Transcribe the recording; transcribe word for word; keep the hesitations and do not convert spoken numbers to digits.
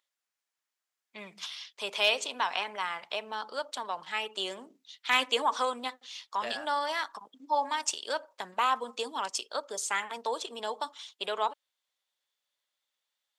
Ừm, thì thế chị bảo em là em, ơ, ướp trong vòng hai tiếng, hai tiếng hoặc hơn nha. Có những Dạ. nơi á, có những hôm á, chị ướp tầm ba bốn tiếng hoặc là chị ướp từ sáng đến tối chị mới nấu cơ, thì đâu đó